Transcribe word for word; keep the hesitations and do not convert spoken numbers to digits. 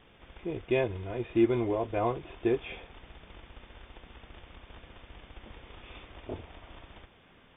Okay, again, a nice, even, well-balanced stitch.